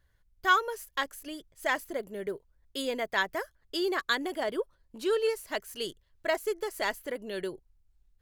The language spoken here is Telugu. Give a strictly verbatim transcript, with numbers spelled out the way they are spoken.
Thomas Huxley శాస్త్రజ్ఞుడు. ఈయన తాత ఈయన అన్నగారు జూలియస్ హక్స్లీ ప్రసిద్ధ శాస్త్రజ్ఞుడు.